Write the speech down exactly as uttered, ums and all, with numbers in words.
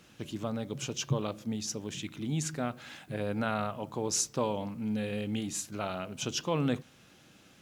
oczekiwanego przedszkola w miejscowości Kliniska na około sto miejsc dla przedszkolnych.